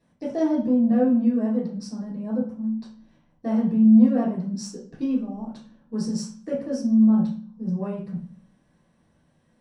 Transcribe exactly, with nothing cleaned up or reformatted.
If there had been no new evidence on any other point, there had been new evidence that Pivart was as thick as mud with Wakem.